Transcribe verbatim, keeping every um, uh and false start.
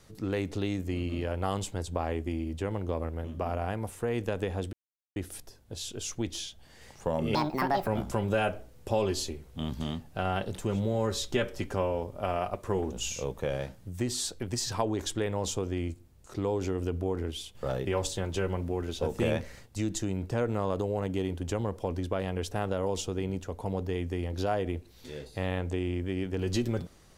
lately the announcements by the German government, but I'm afraid that there has been a, a switch from, uh, from, from that policy mm-hmm. uh, to a more skeptical uh, approach. Okay. This, this is how we explain also the closure of the borders, right. the Austrian-German borders. Okay. I think due to internal, I don't want to get into German politics, but I understand that also they need to accommodate the anxiety yes. and the, the, the legitimate